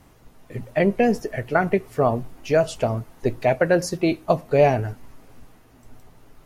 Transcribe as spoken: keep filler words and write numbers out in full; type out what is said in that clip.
It enters the Atlantic from Georgetown, the capital city of Guyana.